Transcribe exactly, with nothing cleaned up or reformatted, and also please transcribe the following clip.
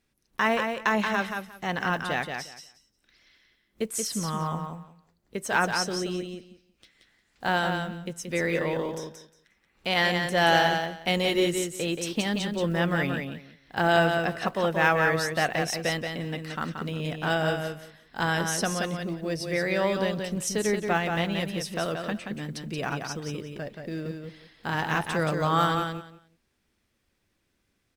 I, I, I have, have an, an object. object. It's, it's small. small. It's, it's obsolete. obsolete. Um, um, it's, it's very, very old. old. And, uh, and it is a tangible memory of a couple of hours that I spent in the company of uh, someone who was very old and considered by many of his fellow countrymen to be obsolete, but who, uh, after a long